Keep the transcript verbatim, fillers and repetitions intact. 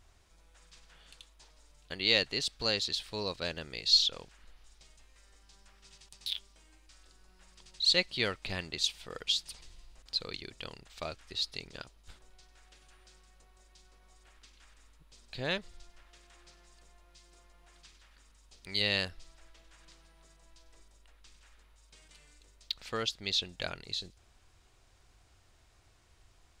And yeah, this place is full of enemies, so secure candies first, so you don't fuck this thing up. Okay. Yeah. First mission done, isn't